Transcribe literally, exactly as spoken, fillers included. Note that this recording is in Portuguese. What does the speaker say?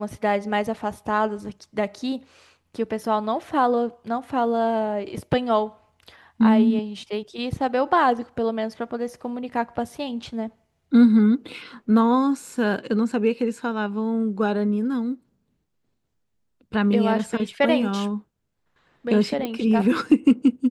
cidades mais afastadas aqui- daqui, que o pessoal não fala, não fala espanhol. Aí a Hum, gente tem que saber o básico, pelo menos para poder se comunicar com o paciente, né? uhum. Nossa, eu não sabia que eles falavam Guarani, não. Pra mim Eu era acho só bem diferente, espanhol. Eu bem achei diferente, tá? incrível.